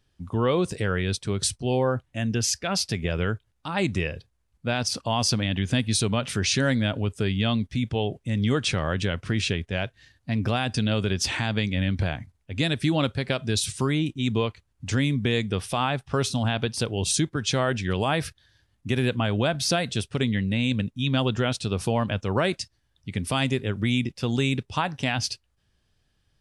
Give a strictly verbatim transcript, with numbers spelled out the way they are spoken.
growth areas to explore and discuss together. I did. That's awesome, Andrew. Thank you so much for sharing that with the young people in your charge. I appreciate that, and glad to know that it's having an impact. Again, if you want to pick up this free ebook, Dream Big, the five personal habits that will supercharge your life, get it at my website, just putting your name and email address to the form at the right. You can find it at read to lead podcast